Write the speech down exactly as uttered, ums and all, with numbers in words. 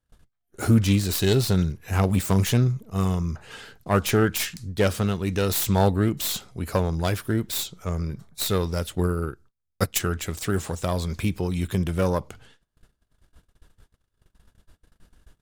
who Jesus is and how we function. Um, our church definitely does small groups. We call them life groups. Um, so that's where a church of three or four thousand people, you can develop